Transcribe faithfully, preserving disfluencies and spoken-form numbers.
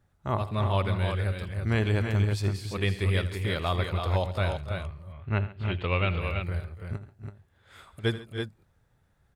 Ja, att man har den möjligheten. Möjligheten, precis. Och det är inte helt fel. Alla kommer inte hata en. Nej. Sluta vara vänner. Och det, det